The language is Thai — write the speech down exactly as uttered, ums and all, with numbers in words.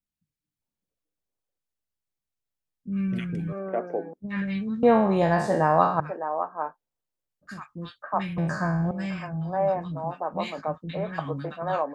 อืมครับผมงานที่โรงเรียนแล้วเสร็จแล้วอะค่ะเสร็จแล้วอะค่ะขับรถขับเป็นครั้งครั้งแรกเนาะแบบว่าเหมือนกับเอ๊ะขับรถเป็นครั้งแรกเหรอ